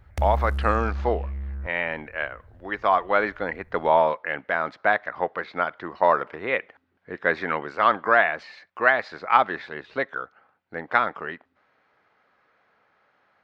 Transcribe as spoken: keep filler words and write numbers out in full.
off of turn four. And uh, we thought, well, he's going to hit the wall and bounce back and hope it's not too hard of a hit. Because, you know, it was on grass. Grass is obviously slicker than concrete.